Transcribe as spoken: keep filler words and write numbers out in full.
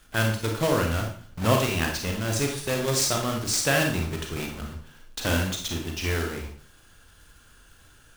and the coroner, nodding at him as if there was some understanding between them, turned to the jury.